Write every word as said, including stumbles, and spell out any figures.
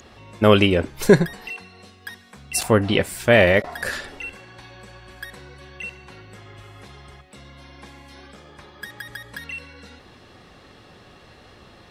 No Leon. It's for the effect.